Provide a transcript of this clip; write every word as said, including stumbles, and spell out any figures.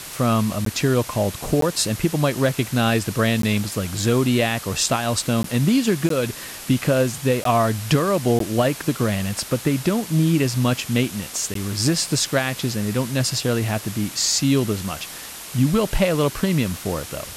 from a material called quartz, and people might recognize the brand names like Zodiac or Stylestone, and these are good because they are durable like the granites, but they don't need as much maintenance. They resist the scratches, and they don't necessarily have to be sealed as much. You will pay a little premium for it, though.